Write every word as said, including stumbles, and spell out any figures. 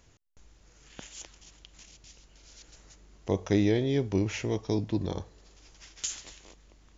покаяние бывшего колдуна